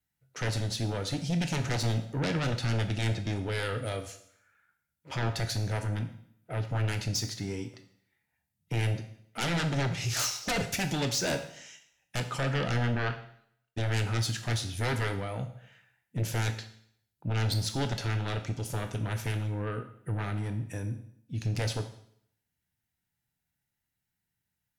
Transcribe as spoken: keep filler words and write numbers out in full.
presidency was. He, he became president right around the time I began to be aware of politics and government. I was born in nineteen sixty-eight. And I remember there being a lot of people upset at Carter. I remember the Iran hostage crisis very, very well. In fact, when I was in school at the time, a lot of people thought that my family were Iranian, and you can guess what